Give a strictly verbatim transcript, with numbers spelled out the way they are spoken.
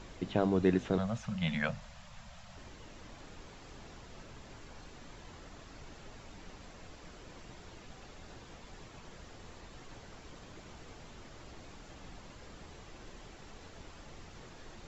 Zeka modeli sana nasıl geliyor?